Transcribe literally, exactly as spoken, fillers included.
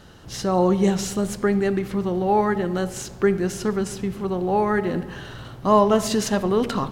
So yes, let's bring them before the Lord, and let's bring this service before the Lord, and oh, let's just have a little talk.